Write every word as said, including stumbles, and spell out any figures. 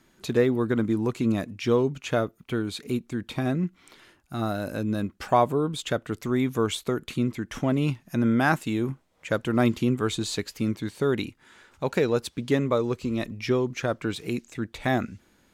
Today we're going to be looking at Job chapters eight through ten, uh, and then Proverbs chapter three, verse thirteen through twenty, and then Matthew chapter nineteen, verses sixteen through thirty. Okay, let's begin by looking at Job chapters eight through ten.